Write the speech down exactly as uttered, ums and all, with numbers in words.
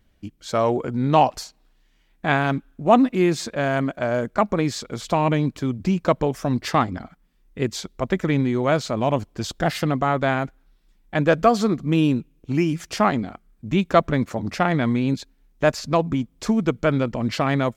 So not. Um, one is um, uh, companies starting to decouple from China. It's particularly in the U S, a lot of discussion about that. And that doesn't mean leave China. Decoupling from China means let's not be too dependent on China